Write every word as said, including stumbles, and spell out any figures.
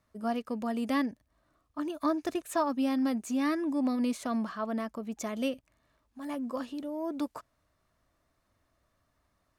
गरेको बलिदान अनि अन्तरिक्ष अभियानमा ज्यान गुमाउने सम्भावनाको विचारले मलाई गहिरो दुःख